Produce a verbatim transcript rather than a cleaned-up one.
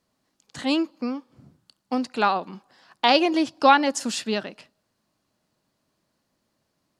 Trinken und Glauben. Eigentlich gar nicht so schwierig.